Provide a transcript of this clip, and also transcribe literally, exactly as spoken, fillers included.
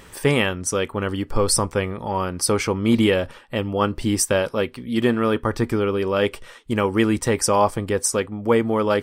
fans, like whenever you post something on social media and one piece that like you didn't really particularly like, you know, really takes off and gets like way more likes